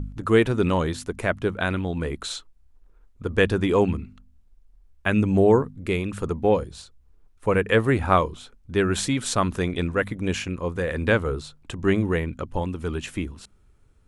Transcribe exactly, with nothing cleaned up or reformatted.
The greater the noise the captive animal makes, the better the omen, and the more gain for the boys, for at every house they receive something in recognition of their endeavors to bring rain upon the village fields.